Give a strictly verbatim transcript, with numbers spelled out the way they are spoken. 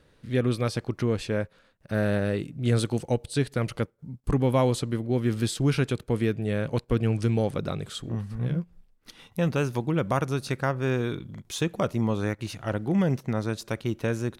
wielu z nas, jak uczyło się e, języków obcych, to na przykład próbowało sobie w głowie wysłyszeć odpowiednie, odpowiednią wymowę danych słów. Mhm. Nie? Nie, no to jest w ogóle bardzo ciekawy przykład i może jakiś argument na rzecz takiej tezy,